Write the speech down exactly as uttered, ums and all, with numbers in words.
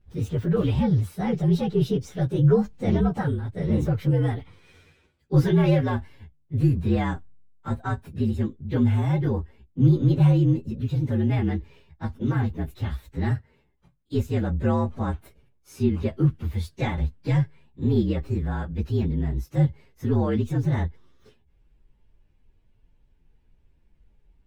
vi ska få dålig hälsa, utan vi käkar ju chips för att det är gott eller något annat, eller en sak som är värre. Och så den här jävla vidriga, att, att det är liksom, de här då, med, med det här, du kanske inte håller med, men att marknadskrafterna är så jävla bra på att suga upp och förstärka negativa beteendemönster. Så du har ju liksom sådär,